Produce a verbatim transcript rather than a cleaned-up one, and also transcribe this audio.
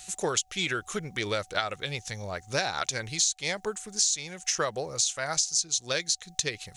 Of course, Peter couldn't be left out of anything like that, and he scampered for the scene of trouble as fast as his legs could take him.